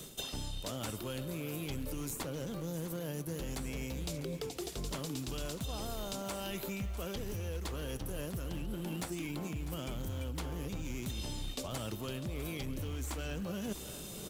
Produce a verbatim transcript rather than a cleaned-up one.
पार्वणेन्दु समवदने अम्ब पाहि पर्वतनन्दिनि मामये पार्वणेन्दु सम